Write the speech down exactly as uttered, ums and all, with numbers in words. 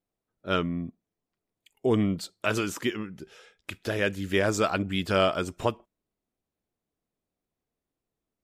Ähm, und also es gibt, gibt da ja diverse Anbieter, also Pod